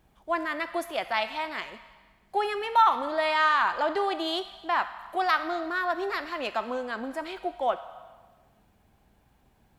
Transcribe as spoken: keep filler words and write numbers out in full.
วันนั้นนะกูเสียใจแค่ไหนกูยังไม่บอกมึงเลยอะแล้วดูดิแบบกูรักมึงมากแล้วพี่นันทำอย่างกับมึงอะมึงจะไม่ให้กูกด